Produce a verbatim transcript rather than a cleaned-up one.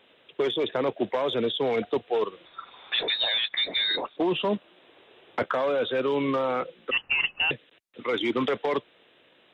pues están ocupados en este momento por uso. Acabo de hacer una recibir un reporte